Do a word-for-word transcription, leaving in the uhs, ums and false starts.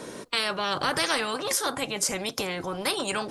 네, 막, 아, 내가 여기서 되게 재밌게 읽었네? 이런